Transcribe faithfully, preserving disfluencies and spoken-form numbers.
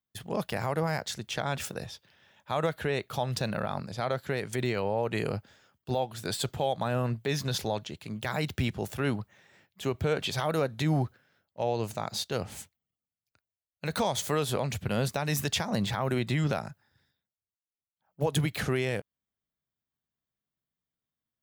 well, okay, how do I actually charge for this? How do I create content around this? How do I create video, audio, blogs that support my own business logic and guide people through to a purchase? How do I do all of that stuff? And of course, for us entrepreneurs, that is the challenge. How do we do that? What do we create?